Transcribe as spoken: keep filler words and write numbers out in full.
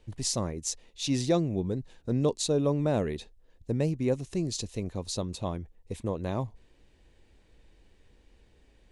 Besides, she's a young woman and not so long married. There may be other things to think of sometime, if not now.